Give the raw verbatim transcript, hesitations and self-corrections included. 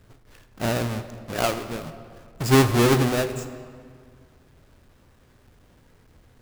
Um, ja, ja, zoveel gemerkt.